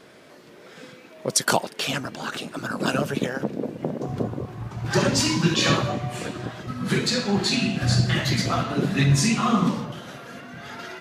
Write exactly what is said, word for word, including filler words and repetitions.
what's it called? Camera blocking. I'm going to run over here. Dancing the Charm. Victor Ortiz and his partner Lindsay Arnold.